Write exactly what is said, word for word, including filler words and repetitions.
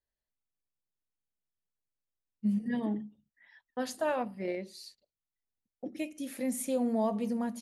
Não, lá está a ver. O que é que diferencia um hobby de uma